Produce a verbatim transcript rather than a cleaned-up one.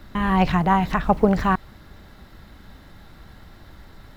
ได้ค่ะได้ค่ะขอบคุณค่ะ